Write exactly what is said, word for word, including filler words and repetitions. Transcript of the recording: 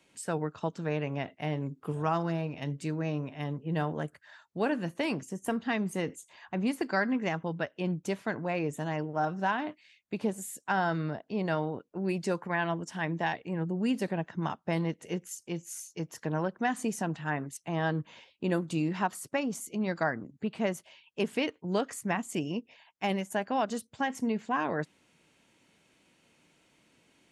So we're cultivating it and growing and doing, and, you know, like, what are the things? It's sometimes it's, I've used the garden example, but in different ways. And I love that because, um, you know, we joke around all the time that, you know, the weeds are going to come up and it's, it's, it's, it's going to look messy sometimes. And, you know, do you have space in your garden? Because if it looks messy and it's like, oh, I'll just plant some new flowers.